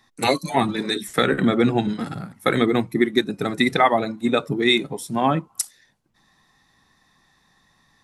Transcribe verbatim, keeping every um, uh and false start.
اه طبعا، لان الفرق ما بينهم الفرق ما بينهم كبير جدا. انت لما تيجي تلعب على نجيله طبيعي او صناعي،